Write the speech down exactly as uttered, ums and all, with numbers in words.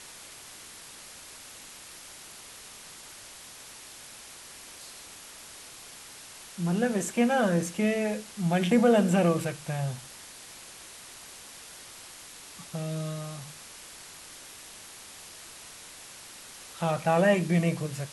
मतलब इसके ना इसके मल्टीपल आंसर हो सकते हैं। हाँ। हाँ, ताला एक भी नहीं खोल सकता।